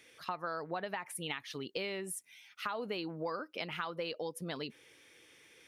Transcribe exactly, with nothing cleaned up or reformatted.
cover what a vaccine actually is, how they work, and how they ultimately